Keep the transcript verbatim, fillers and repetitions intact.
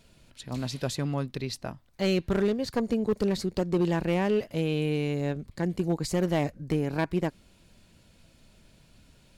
O sigui, una situació molt trista. Eh, problemes que han tingut en la ciutat de Vila-real eh, que han tingut que ser de, de ràpida